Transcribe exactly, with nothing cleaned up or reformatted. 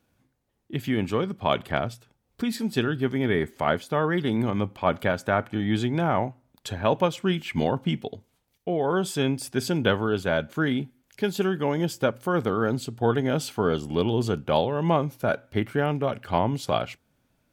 If you enjoy the podcast, please consider giving it a five-star rating on the podcast app you're using now to help us reach more people. Or, since this endeavor is ad-free, consider going a step further and supporting us for as little as a dollar a month at patreon.com slash